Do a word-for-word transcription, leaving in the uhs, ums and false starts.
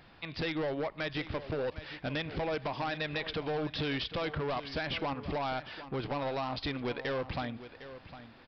Integral, What Magic for fourth, and then followed behind them next of all to Stoker Up. Sash One Flyer was one of the last in with Aeroplane.